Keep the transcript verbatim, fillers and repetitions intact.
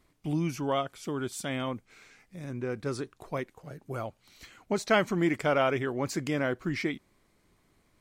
blues rock sort of sound, and uh, does it quite, quite well. Well, it's time for me to cut out of here. Once again, I appreciate